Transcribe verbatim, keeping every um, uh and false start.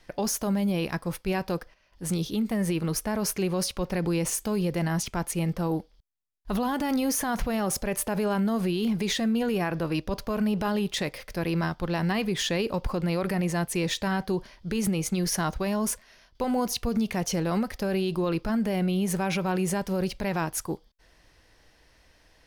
O sto menej ako v piatok, z nich intenzívnu starostlivosť potrebuje sto jedenásť pacientov. Vláda New South Wales predstavila nový, vyše miliardový podporný balíček, ktorý má podľa najvyššej obchodnej organizácie štátu Business New South Wales pomôcť podnikateľom, ktorí kvôli pandémii zvažovali zatvoriť prevádzku.